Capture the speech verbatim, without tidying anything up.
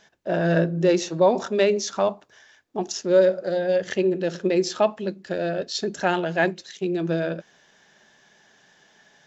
uh, deze woongemeenschap. Want we uh, gingen de gemeenschappelijke uh, centrale ruimte gingen we